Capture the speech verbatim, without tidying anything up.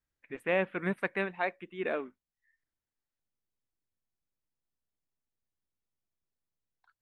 تسافر، نفسك تعمل حاجات كتير قوي.